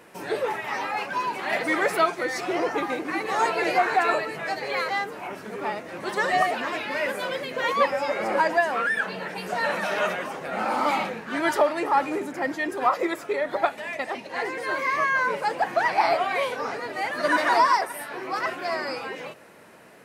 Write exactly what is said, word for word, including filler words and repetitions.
We were so pushy. I know. Okay. What's really I will. We were totally hogging his attention, so while he was here, bro. Yeah. The middle. Yes. Blackberry.